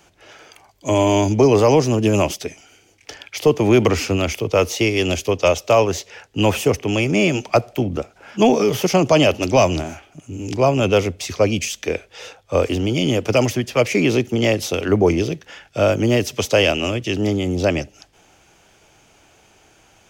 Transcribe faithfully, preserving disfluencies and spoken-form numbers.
было заложено в девяностые. Что-то выброшено, что-то отсеяно, что-то осталось, но все, что мы имеем, оттуда. Ну, совершенно понятно, главное, главное даже психологическое э, изменение, потому что ведь вообще язык меняется, любой язык э, меняется постоянно, но эти изменения незаметны.